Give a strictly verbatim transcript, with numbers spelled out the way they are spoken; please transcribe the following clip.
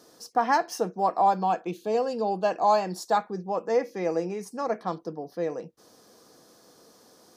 perhaps of what I might be feeling, or that I am stuck with what they're feeling, is not a comfortable feeling.